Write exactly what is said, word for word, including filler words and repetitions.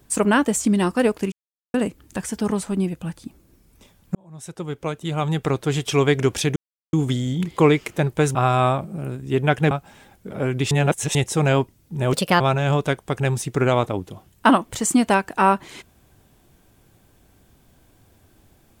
srovnáte s těmi náklady, o kterých byli, tak se to rozhodně vyplatí. No, ono se to vyplatí hlavně proto, že člověk dopředu ví, kolik ten pes má, jednak ne, když něco neo, neočekávaného, tak pak nemusí prodávat auto. Ano, přesně tak. A